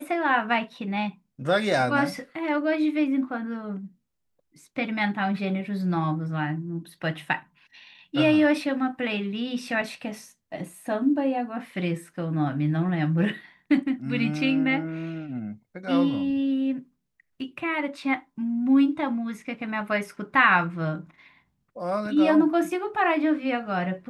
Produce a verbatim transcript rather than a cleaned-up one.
sei lá, vai que, né? Eu Variar, né? gosto, é, eu gosto de vez em quando experimentar uns gêneros novos lá no Spotify. E aí eu Aham. achei uma playlist, eu acho que é, é Samba e Água Fresca o nome, não lembro. Bonitinho, né? Hum, legal o nome. E, e, cara, tinha muita música que a minha avó escutava. Ah, E eu não legal. consigo parar de ouvir agora,